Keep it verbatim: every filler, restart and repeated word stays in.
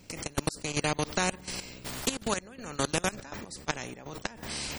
que tenemos que ir a votar. Y bueno, y no nos levantamos para ir a votar.